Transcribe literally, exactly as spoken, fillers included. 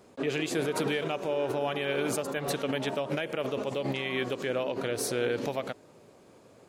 Jeżeli się zdecydujemy na powołanie zastępcy, to będzie to najprawdopodobniej dopiero okres po wakacjach.